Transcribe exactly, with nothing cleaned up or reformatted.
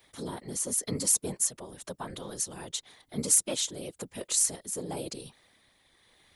Politeness is indispensable if the bundle is large, and especially if the purchaser is a lady.